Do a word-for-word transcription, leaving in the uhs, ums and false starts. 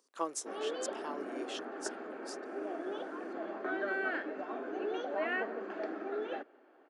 constellations, palliations, almost.